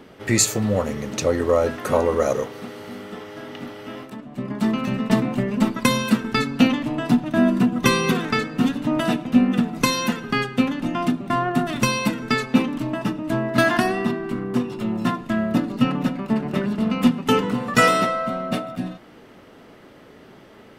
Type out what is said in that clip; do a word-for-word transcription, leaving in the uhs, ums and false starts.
Peaceful morning in Telluride, Colorado.